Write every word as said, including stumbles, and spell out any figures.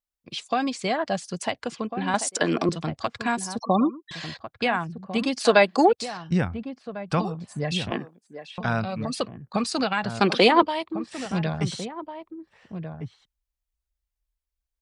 Ich freue mich sehr, dass du Zeit gefunden hast, in unseren Podcast zu kommen. Ja, dir geht's soweit gut? Ja, doch. Sehr schön. Äh, kommst, du, kommst du gerade von Dreharbeiten? Oder? Ich, Dreharbeiten? Oder? Ich,